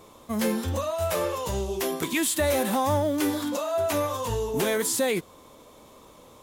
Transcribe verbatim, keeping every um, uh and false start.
Whoa, but you stay at home, whoa, where it's safe.